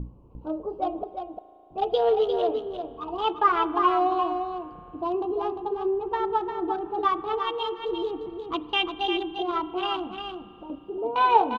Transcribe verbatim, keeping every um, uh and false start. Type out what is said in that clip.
हमको centre centre क्यों नहीं है? अरे पागल, सेंटर क्लास तो मम्मी पापा का बहुत लाता है, अच्छा अच्छा गिफ्ट लाते हैं सच में।